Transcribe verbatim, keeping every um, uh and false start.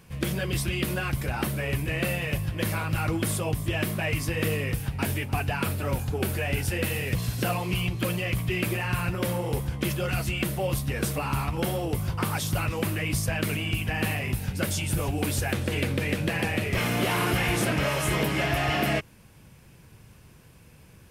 Když nemyslím na kraviny, nechám narůst sobě pejzy, ať vypadám trochu crazy. Zalomím to někdy k ránu, když dorazím pozdě z vlámu, a až stanu nejsem línej, začít znovu jsem tím vinnej. Já nejsem rozuměj.